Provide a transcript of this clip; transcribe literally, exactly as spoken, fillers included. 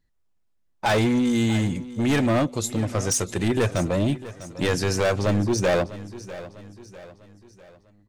Aí minha irmã costuma fazer essa trilha também, e às vezes leva os amigos dela.